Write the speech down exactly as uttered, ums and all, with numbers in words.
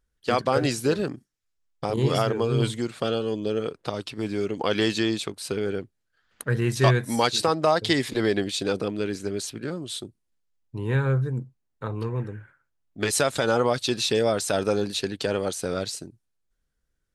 Ya ben Editör izlerim. Ben niye bu Erman izliyorsun? Özgür falan onları takip ediyorum. Ali Ece'yi çok severim. Ali Ece Da- evet. Maçtan daha keyifli benim için adamları izlemesi, biliyor musun? Niye abi? Anlamadım. Mesela Fenerbahçeli şey var, Serdar Ali Çeliker var, seversin.